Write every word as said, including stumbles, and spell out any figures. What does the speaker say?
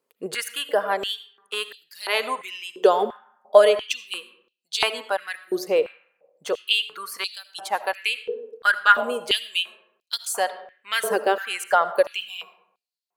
جس کی کہانی ایک گھریلو بلی ٹام اور ایک چوہے جیری پر مرکوز ہے جو ایک دوسرے کا پیچھا کرتے اور باہمی جنگ میں اکثر مضحکہ خیز کام کرتے ہیں۔